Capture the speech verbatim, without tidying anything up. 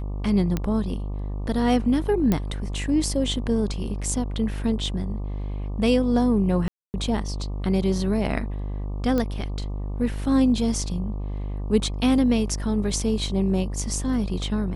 and in the body, but I have never met with true sociability except in Frenchmen. They alone know how to jest, and it is rare, delicate, refined jesting, which animates conversation and makes society charming.